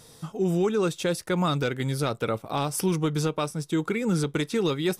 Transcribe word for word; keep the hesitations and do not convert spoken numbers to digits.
Уволилась часть команды организаторов, а Служба безопасности Украины запретила въезд